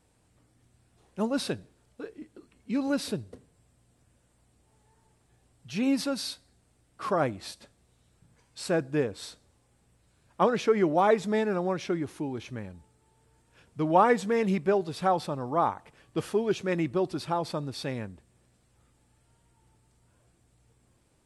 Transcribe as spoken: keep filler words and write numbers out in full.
Now listen, you listen. Jesus Christ said this. I want to show you a wise man and I want to show you a foolish man. The wise man, he built his house on a rock. The foolish man, he built his house on the sand.